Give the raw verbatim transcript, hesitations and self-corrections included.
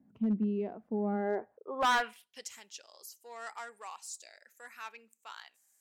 can be for love potentials, for our roster, for having fun.